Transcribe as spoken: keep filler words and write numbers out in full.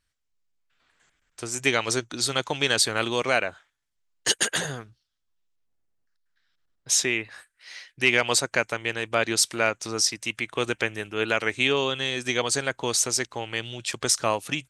Entonces, digamos, es una combinación algo rara. Sí, digamos acá también hay varios platos así típicos dependiendo de las regiones. Digamos en la costa se come mucho pescado frito.